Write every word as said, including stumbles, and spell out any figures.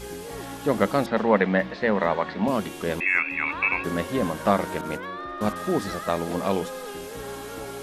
jonka kanssa ruodimme seuraavaksi maagikkojen me hieman tarkemmin tuhatkuusisataaluvun alusta.